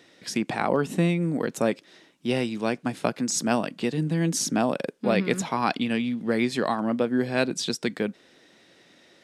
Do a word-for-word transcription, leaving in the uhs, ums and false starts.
sexy power thing where it's like, yeah, you like my fucking smell. Like, get in there and smell it. Like, mm-hmm. it's hot. You know, you raise your arm above your head. It's just a good...